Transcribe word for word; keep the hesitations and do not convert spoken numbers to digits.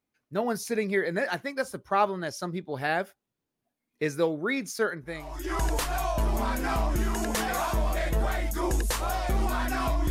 No one's sitting here. And I think that's the problem that some people have is they'll read certain things. You know, I know you.